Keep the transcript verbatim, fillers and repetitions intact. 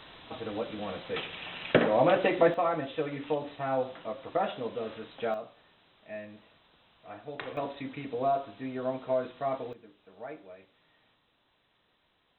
of what you want to see. So I'm going to take my time and show you folks how a professional does this job, and I hope it helps you people out to do your own cars properly the, the right way.